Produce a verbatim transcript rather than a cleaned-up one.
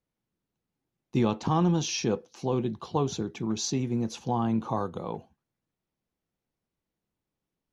The autonomous ship floated closer to receiving its flying cargo.